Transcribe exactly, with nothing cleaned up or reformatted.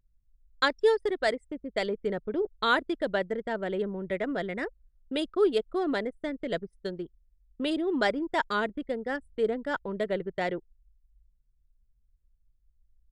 అత్యవసర పరిస్థితి తలెత్తినప్పుడు ఆర్థిక భద్రతా వలయం ఉండడం వలన మీకు ఎక్కువ మనశ్శాంతి లభిస్తుంది, మీరు మరింత ఆర్థికంగా స్థిరంగా ఉండగలుగుతారు.